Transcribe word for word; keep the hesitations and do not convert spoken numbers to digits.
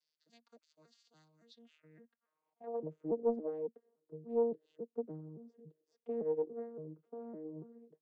They put forth flowers and fruit, and when the fruit was ripe, the wind shook the boughs and scattered it round far and wide.